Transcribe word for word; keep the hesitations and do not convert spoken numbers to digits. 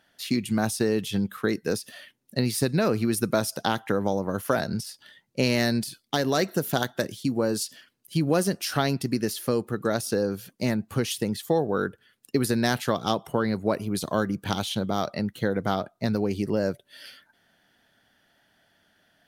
huge message and create this. And he said, no, he was the best actor of all of our friends. And I like the fact that he was, he wasn't trying to be this faux progressive and push things forward. It was a natural outpouring of what he was already passionate about and cared about and the way he lived.